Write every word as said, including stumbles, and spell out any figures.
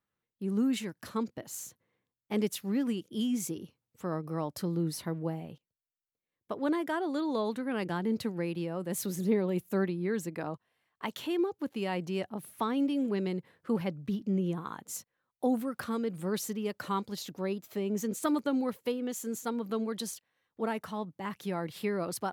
You lose your compass, and it's really easy for a girl to lose her way. But when I got a little older and I got into radio, this was nearly thirty years ago, I came up with the idea of finding women who had beaten the odds, overcome adversity, accomplished great things, and some of them were famous and some of them were just what I call backyard heroes. But